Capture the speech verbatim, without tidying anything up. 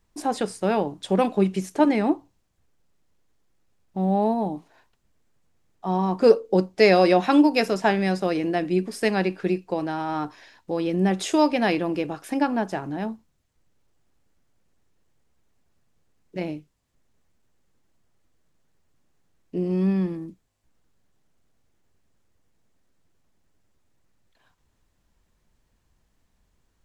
사셨어요? 저랑 거의 비슷하네요. 어, 아, 그, 어때요? 여 한국에서 살면서 옛날 미국 생활이 그립거나, 뭐 옛날 추억이나 이런 게 막 생각나지 않아요? 네. 음,